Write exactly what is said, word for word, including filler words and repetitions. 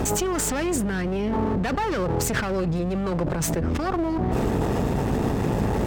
Стила свои знания, добавила к психологии немного простых формул